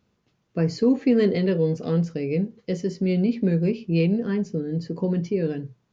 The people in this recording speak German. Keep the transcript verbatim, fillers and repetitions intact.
Bei so vielen Änderungsanträgen ist es mir nicht möglich, jeden einzelnen zu kommentieren.